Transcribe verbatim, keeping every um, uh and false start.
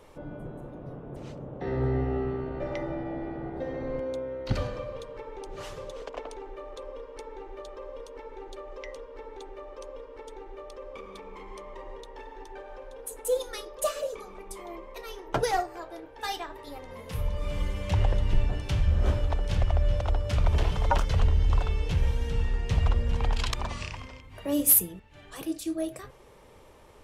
Today my daddy will return, and I will help him fight off the enemies. Gracie, why did you wake up?